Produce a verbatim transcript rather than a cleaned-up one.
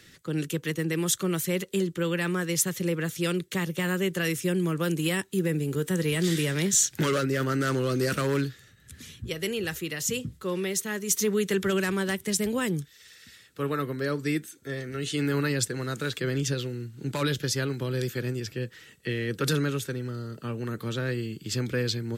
con el que pretendemos conocer el programa de esta celebración cargada de tradición. Molt bon dia i benvingut, Adrián, un dia més. Molt bon dia, Amanda, molt bon dia, Raül. Ja tenim la fira, sí. Com està distribuït el programa d'actes d'enguany? Pues bueno, com bé heu dit, eh, no eixim d'una i estem en altres, que Benissa és un, un poble especial, un poble diferent, i és que eh, tots els mesos tenim a, alguna cosa i, i sempre és